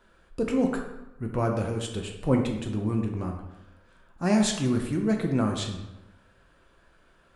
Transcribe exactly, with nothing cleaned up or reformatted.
"But look," replied the hostess, pointing to the wounded man. "I ask you if you recognize him."